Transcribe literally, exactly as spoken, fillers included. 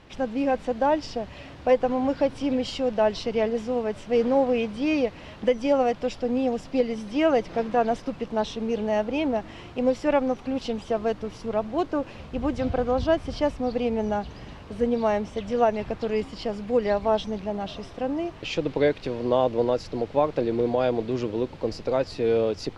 Нужно двигаться дальше, поэтому мы хотим еще дальше реализовывать свои новые идеи, доделывать то, что не успели сделать, когда наступит наше мирное время. И мы все равно включимся в эту всю работу и будем продолжать. Сейчас мы временно занимаємося делами, які зараз більш важливі для нашої країни. Щодо проєктів на дванадцятому кварталі, ми маємо дуже велику концентрацію цікавих